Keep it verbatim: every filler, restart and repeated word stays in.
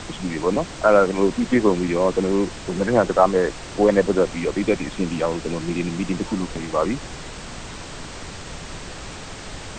ရှိတယ်ပေါ့နော်အဲ့ဒါကျွန်တော်တို့ဒီပြည်ပုံပြီးတော့ကျွန်တော်တို့မနေ့ကတည်းကမဲ့ပွဲနဲ့ပတ်သက်ပြီးတော့ဒီတက်ဒီအဆင့်ပြီးအောင်ကျွန်တော်မီဒီမီဒီတစ်ခုလုပ်ခဲ့ပါပြီ